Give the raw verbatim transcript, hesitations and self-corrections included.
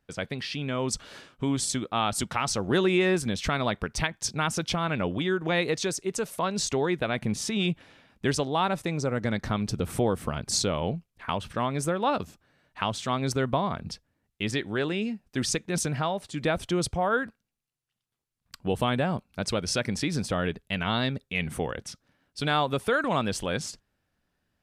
I think she knows who Su- uh, Tsukasa really is and is trying to like protect Nasa-chan in a weird way. It's just, it's a fun story that I can see. There's a lot of things that are going to come to the forefront. So how strong is their love? How strong is their bond? Is it really through sickness and health to death do us part? We'll find out. That's why the second season started, and I'm in for it. So now the third one on this list